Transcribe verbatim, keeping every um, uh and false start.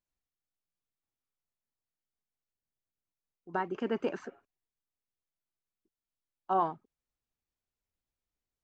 وبعد كده تقفل. اه.